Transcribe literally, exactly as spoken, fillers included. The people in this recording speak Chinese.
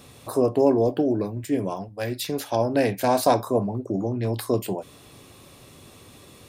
克多罗杜棱郡王为清朝内扎萨克蒙古翁牛特左。